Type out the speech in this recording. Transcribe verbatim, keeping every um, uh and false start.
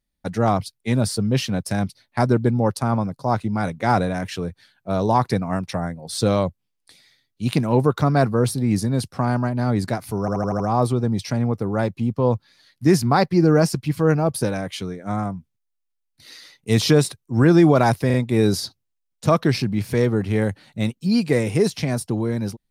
drops in a submission attempt. Had there been more time on the clock, he might have got it, actually. Uh, locked in arm triangle. So he can overcome adversity. He's in his prime right now. He's got Faraz with him. He's training with the right people. This might be the recipe for an upset, actually. Um, it's just really what I think is Tucker should be favored here. And Ige, his chance to win is